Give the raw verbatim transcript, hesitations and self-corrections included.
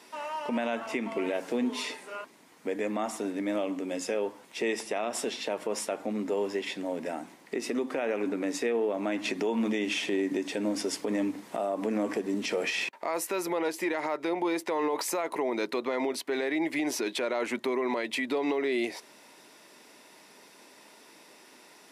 cum era timpurile atunci. Vedem astăzi din mâna lui Dumnezeu ce este astăzi și ce a fost acum douăzeci și nouă de ani. Este lucrarea lui Dumnezeu, a Maicii Domnului și, de ce nu să spunem, a bunilor credincioși. Astăzi, Mănăstirea Hadâmbu este un loc sacru unde tot mai mulți pelerini vin să ceară ajutorul Maicii Domnului.